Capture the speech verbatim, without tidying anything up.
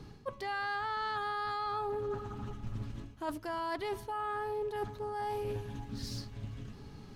down. I've got to find a place